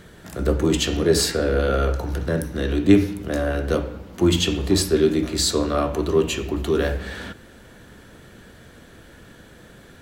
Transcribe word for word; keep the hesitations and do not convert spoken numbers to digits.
da poiščemo res kompetentne ljudi, da poiščemo tiste ljudi, ki so na področju kulture